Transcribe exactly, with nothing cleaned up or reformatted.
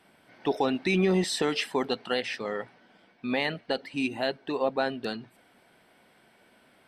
To continue his search for the treasure meant that he had to abandon